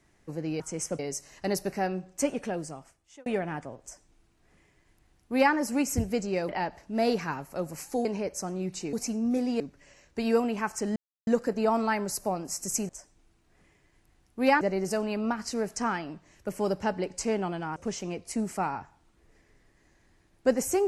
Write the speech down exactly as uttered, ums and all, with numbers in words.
over the years for years and has become, take your clothes off, show you're an adult. Rihanna's recent video uh, may have over four million hits on YouTube, forty million, but you only have to look at the online response to see that. Rihanna that it is only a matter of time before the public turn on an art, pushing it too far. But the singer